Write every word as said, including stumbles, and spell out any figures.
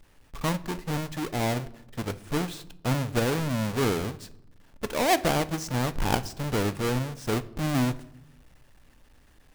prompted him to add to the first unvarying words, "But all that is now past and over, and safe beneath."